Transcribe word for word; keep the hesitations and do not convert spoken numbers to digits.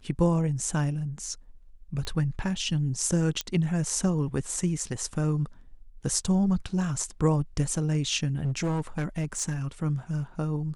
He bore in silence, but when passion surged in her soul with ceaseless foam, the storm at last brought desolation and drove her exiled from her home.